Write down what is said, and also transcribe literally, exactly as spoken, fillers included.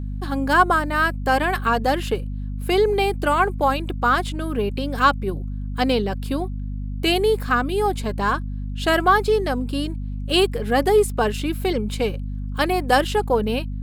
હંગામાના તરણ આદર્શે ફિલ્મને ત્રણ પોઇન્ટ પાંચનું રેટિંગ આપ્યું અને લખ્યું, તેની ખામીઓ છતાં, શર્માજી નમકીન એક હૃદયસ્પર્શી ફિલ્મ છે અને દર્શકોને